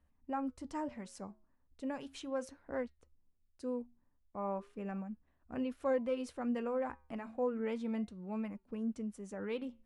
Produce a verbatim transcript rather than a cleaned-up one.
longed to tell her so, to know if she was hurt, too. Oh, Philemon, only four days from Delora, and a whole regiment of women acquaintances already.